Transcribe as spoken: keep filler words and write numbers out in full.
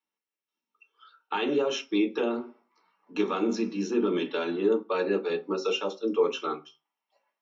Ein Jahr später gewann sie die Silbermedaille bei der Weltmeisterschaft in Deutschland.